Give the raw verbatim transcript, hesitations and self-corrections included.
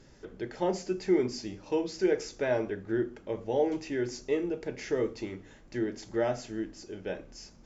The constituency hopes to expand the group of volunteers in the patrol team through its grassroots events.